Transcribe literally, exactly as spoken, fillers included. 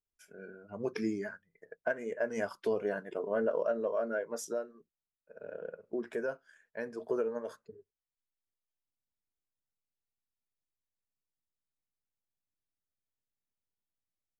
آه، هموت ليه يعني؟ اني اني هختار يعني، لو انا لو انا لو انا مثلا آه، قول كده، عندي القدره ان انا اختار.